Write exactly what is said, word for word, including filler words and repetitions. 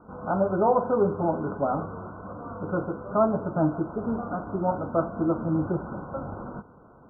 And it was also important as well because the Kindness Offensive didn't actually want the bus to look any different.